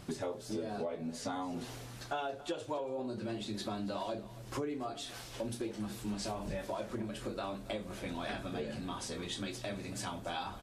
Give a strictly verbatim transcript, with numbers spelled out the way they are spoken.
which helps to yeah. widen the sound. Uh, just while we're on the Dimension Expander, I pretty much, I'm speaking for myself here, but I pretty much put down everything I ever make yeah. in Massive. It just makes everything sound better.